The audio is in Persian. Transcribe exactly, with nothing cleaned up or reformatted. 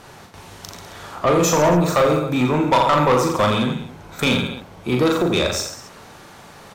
آیا شما می‌خواهید بیرون با هم بازی کنیم؟ فیلم ایده خوبی است.